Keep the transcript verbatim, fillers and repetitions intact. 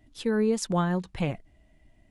Curious Wild Pet.